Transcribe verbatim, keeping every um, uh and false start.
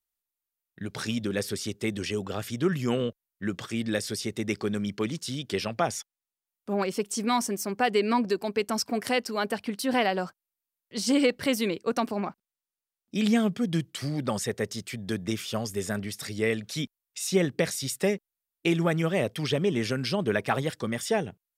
Le prix de la Société de géographie de Lyon, le prix de la Société d'économie politique, et j'en passe. Bon, effectivement, ce ne sont pas des manques de compétences concrètes ou interculturelles, alors. J'ai présumé, autant pour moi. Il y a un peu de tout dans cette attitude de défiance des industriels qui, si elle persistait, éloignerait à tout jamais les jeunes gens de la carrière commerciale.